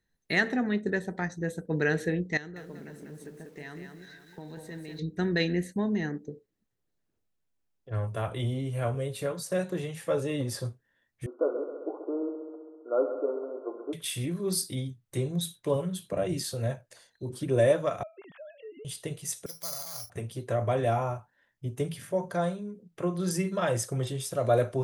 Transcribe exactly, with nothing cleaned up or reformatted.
Entra muito dessa parte dessa cobrança, eu entendo a cobrança que você está tendo com você mesmo também nesse momento. Não, tá? E realmente é o certo a gente fazer isso. Justamente porque nós temos objetivos e temos planos para isso, né? O que leva a a gente tem que se preparar, tem que trabalhar e tem que focar em produzir mais. Como a gente trabalha por